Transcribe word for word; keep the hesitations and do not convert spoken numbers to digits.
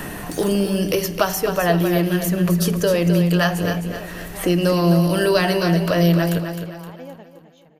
un espacio para aliviarse un poquito en mi clase, siendo un lugar en donde pueden